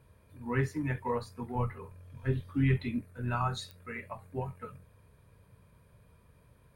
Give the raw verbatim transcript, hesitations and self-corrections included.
Racing across the water while creating a large spray of water.